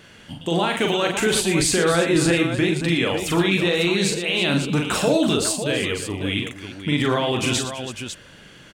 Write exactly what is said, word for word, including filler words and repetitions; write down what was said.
The lack of electricity, Sarah, is a big deal. Three days and the coldest day of the week. Meteorologist